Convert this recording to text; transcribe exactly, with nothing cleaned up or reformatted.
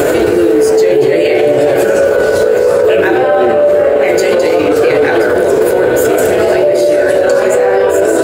includes J J A. And J J, yeah, I was looking forward to seeing him play this year. He's